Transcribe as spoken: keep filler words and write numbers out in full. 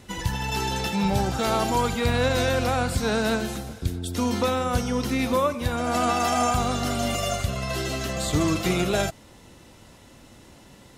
Μου χαμογέλασες στου μπάνιου τη γωνιά, σου τηλε...